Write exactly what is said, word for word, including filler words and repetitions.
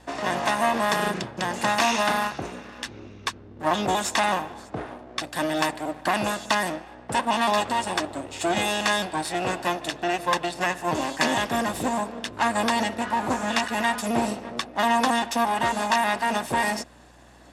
Nantama, Nantama, one more star. You coming like you got no time. Take one hour, does it to show you a line. Cause you know come to play for this life for my kind. I gonna fool. I got many people who be looking up to me. I don't want trouble, that's why I got no friends.